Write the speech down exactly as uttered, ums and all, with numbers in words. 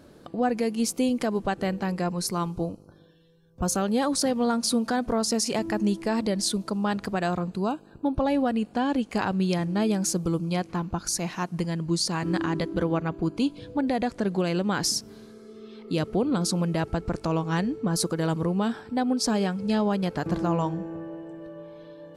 warga Gisting, Kabupaten Tanggamus, Lampung. Pasalnya, usai melangsungkan prosesi akad nikah dan sungkeman kepada orang tua, mempelai wanita Rika Amiyana yang sebelumnya tampak sehat dengan busana adat berwarna putih mendadak tergulai lemas. Ia pun langsung mendapat pertolongan masuk ke dalam rumah, namun sayang nyawanya tak tertolong.